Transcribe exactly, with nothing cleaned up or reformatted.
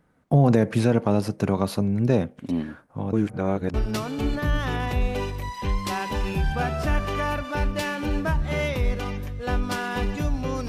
어, 내가 비자를 받아서 들어갔었는데, 음. 어, 거의 나가 Non naik kaki bacakar badan baero lama jumun